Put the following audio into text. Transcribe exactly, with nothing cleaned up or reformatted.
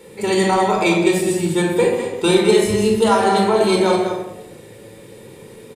चले जाना होगा एटीएससी सीफेल पे। तो एटीएससी पे आ जाने के बाद ये जो